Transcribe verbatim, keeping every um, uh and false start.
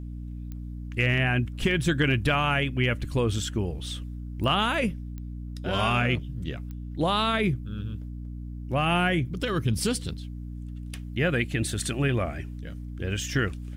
and kids are going to die. We have to close the schools. Lie? Lie. Uh, yeah. Lie. Mm-hmm. Lie. But they were consistent. Yeah, they consistently lie. Yeah. That is true.